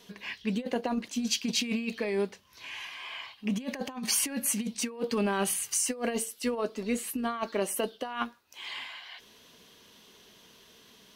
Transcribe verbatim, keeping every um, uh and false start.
где-то там птички чирикают, где-то там все цветет у нас, все растет, весна, красота.